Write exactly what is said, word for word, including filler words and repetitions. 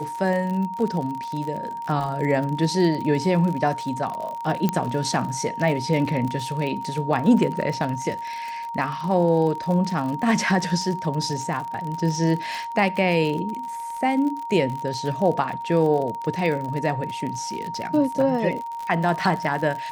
分不同批的呃人，就是有些人会比较提早呃一早就上线，那有些人可能就是会就是晚一点再上线。然后通常大家就是同时下班，就是大概三点的时候吧，就不太有人会再回讯息了，这样子。对对，看到大家的